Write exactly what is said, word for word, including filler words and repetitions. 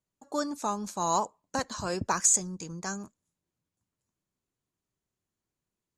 官放火，不許百姓點燈